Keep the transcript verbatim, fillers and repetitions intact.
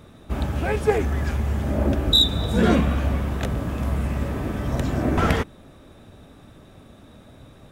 Lindsay!